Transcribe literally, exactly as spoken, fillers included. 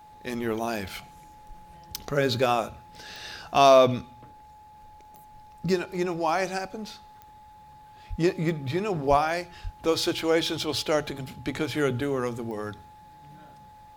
in your life. Praise God. Um, you know, you know why it happens? You, you, do you know why those situations will start to, because you're a doer of the word.